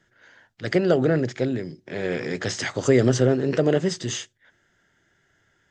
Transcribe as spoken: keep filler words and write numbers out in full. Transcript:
لكن لو جينا نتكلم آه، كاستحقاقيه مثلا، انت ما نافستش.